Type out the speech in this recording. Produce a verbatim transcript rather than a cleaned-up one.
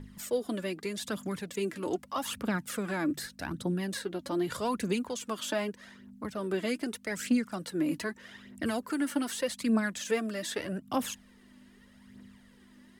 Volgende week dinsdag wordt het winkelen op afspraak verruimd. Het aantal mensen dat dan in grote winkels mag zijn, wordt dan berekend per vierkante meter. En ook kunnen vanaf zestien maart zwemlessen en af...